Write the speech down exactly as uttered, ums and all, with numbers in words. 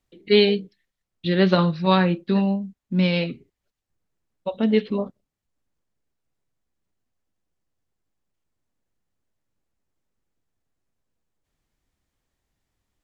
Et je les envoie et tout, mais ils font pas d'efforts.